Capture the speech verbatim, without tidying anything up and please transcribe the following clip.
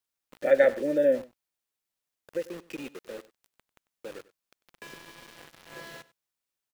Vagabunda, né? Vai ser incrível, cara. Valeu.